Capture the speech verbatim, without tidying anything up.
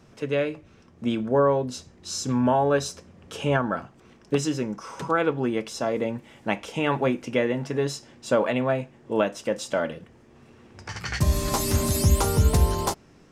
today, the world's smallest camera. This is incredibly exciting, and I can't wait to get into this. So anyway, let's get started.